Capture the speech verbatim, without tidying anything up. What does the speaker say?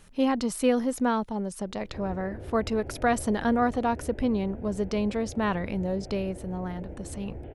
He had to seal his mouth on the subject, however, for to express an unorthodox opinion was a dangerous matter in those days in the land of the saint.